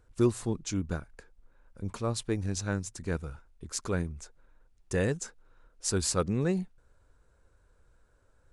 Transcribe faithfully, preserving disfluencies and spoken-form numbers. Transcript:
Villefort drew back, and clasping his hands together, exclaimed, "Dead? So suddenly?"